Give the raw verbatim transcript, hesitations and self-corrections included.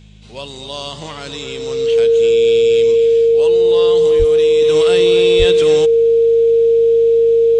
والله عليم حكيم والله يريد أن يتوب